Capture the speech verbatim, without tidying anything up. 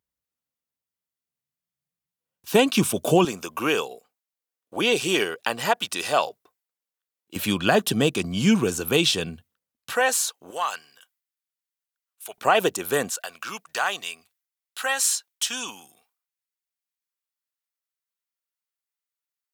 Thank you for calling the grill. We're here and happy to help. If you'd like to make a new reservation, press one. For private events and group dining, press two.